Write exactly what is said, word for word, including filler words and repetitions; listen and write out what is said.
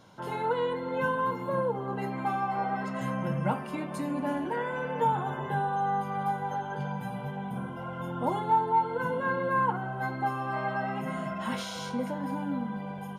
In your moving heart, we'll rock you to the land of Nod. Oh la la la la la la, hush little